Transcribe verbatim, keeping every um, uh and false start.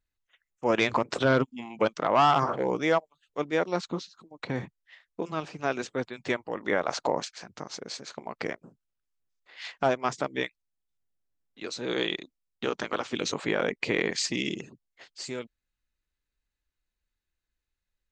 Podría encontrar un buen trabajo, digamos, olvidar las cosas como que uno al final, después de un tiempo, olvida las cosas. Entonces es como que, además también, yo soy, yo tengo la filosofía de que si, si